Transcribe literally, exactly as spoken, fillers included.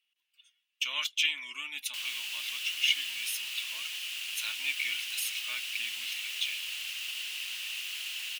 Жоржийн өрөөний цонхыг онгойлгож хөшийг нээсэн болохоор царны гэрэл тасалгааг гүйгүүл байжээ.